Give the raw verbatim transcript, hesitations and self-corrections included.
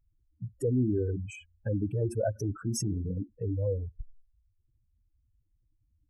demiurge and began to act increasingly amoral.